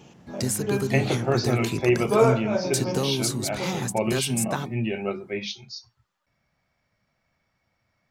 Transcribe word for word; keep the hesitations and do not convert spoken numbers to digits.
Disability hamper their capability to those whose past doesn't stop. Indian reservations.